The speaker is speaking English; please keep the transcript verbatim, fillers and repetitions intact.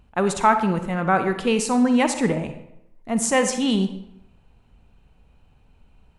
I was talking with him about your case only yesterday, and says he,